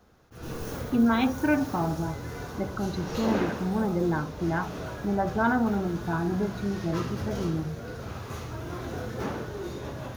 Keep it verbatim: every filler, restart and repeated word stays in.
Il maestro riposa, per concessione del Comune dell'Aquila, nella zona monumentale del cimitero cittadino.